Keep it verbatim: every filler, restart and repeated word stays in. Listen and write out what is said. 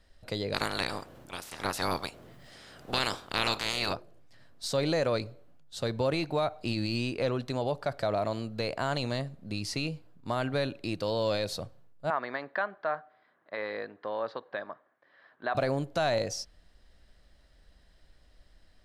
que llegar tan lejos. Gracias, gracias, papi. Bueno, a lo que iba. Soy Leroy, soy boricua y vi el último podcast que hablaron de anime, D C, Marvel y todo eso. A mí me encanta eh, todos esos temas. La pregunta es...